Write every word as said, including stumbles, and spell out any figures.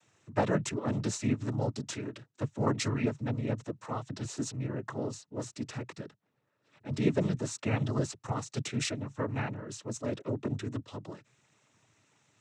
Better to undeceive the multitude. The forgery of many of the prophetess's miracles was detected, and even the scandalous prostitution of her manners was laid open to the public.